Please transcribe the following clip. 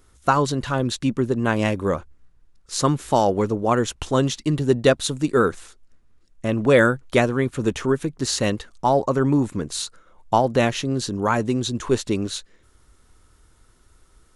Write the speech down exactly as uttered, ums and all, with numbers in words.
thousand times deeper than Niagara. Some fall where the waters plunged into the depths of the earth, and where, gathering for the terrific descent, all other movements, all dashings and writhings and twistings,